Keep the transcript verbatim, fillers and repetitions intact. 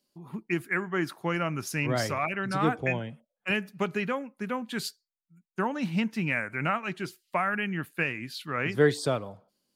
if everybody's quite on the same right. side or That's not. A good point. And, and it, but they don't. They don't just. They're only hinting at it. They're not like just fired in your face, right? It's very subtle.